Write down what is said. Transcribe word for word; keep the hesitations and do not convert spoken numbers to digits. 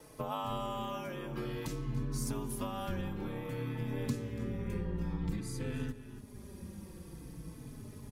Far away, so far away.